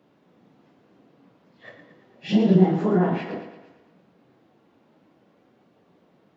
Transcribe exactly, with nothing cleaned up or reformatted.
Жирная фуражка.